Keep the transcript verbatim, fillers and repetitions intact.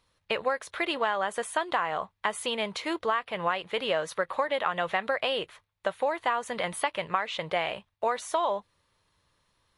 It works pretty well as a sundial, as seen in two black and white videos recorded on November eighth, the four thousand second Martian day, or Sol.